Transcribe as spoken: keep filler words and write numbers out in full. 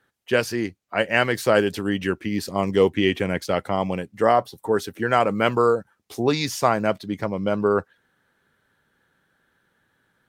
Jesse, I am excited to read your piece on go p h n x dot com when it drops. Of course, if you're not a member, please sign up to become a member.